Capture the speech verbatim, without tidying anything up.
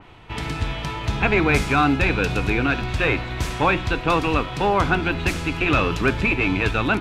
Heavyweight John Davis of the United States hoists a total of four hundred sixty kilos, repeating his Olympic